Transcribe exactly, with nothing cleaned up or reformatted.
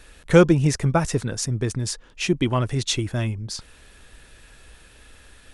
Curbing his combativeness in business should be one of his chief aims.